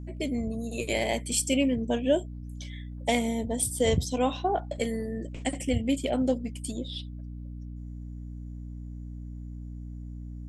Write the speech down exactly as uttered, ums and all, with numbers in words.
بحب إني تشتري من بره. آه بس بصراحة الأكل البيتي أنضف بكتير.